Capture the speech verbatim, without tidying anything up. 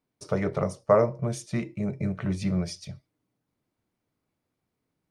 ее транспарентности и инклюзивности.